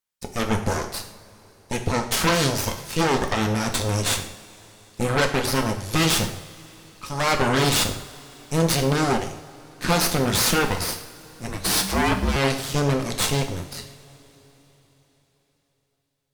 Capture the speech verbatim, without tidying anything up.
every bit. They told trains that fueled our imagination. They represented vision, collaboration, ingenuity, customer service, and extraordinary human achievement.